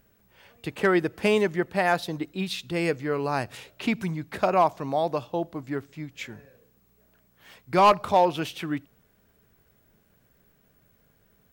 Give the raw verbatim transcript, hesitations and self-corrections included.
to carry the pain of your past into each day of your life, keeping you cut off from all the hope of your future. God calls us to return